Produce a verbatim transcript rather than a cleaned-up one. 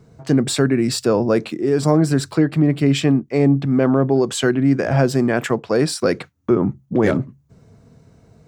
in absurdity still. Like, as long as there's clear communication and memorable absurdity that has a natural place, like, boom, win. Yeah.